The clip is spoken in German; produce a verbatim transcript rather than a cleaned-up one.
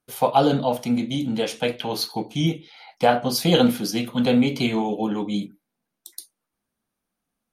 vor allem auf den Gebieten der Spektroskopie, der Atmosphärenphysik und der Meteorologie.